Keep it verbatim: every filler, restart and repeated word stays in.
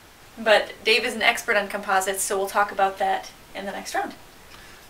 But Dave is an expert on composites, so we'll talk about that in the next round.